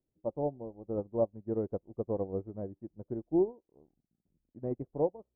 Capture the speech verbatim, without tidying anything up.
Потом вот этот главный герой, у которого жена висит на крюку, и на этих пробах